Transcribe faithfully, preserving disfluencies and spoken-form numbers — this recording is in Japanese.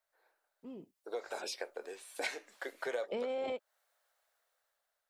うん。すごく楽しかったです。ク、クラブとか。えー、